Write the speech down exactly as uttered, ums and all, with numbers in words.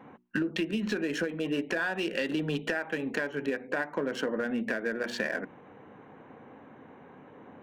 L'utilizzo dei suoi militari è limitato in caso di attacco alla sovranità della Serbia.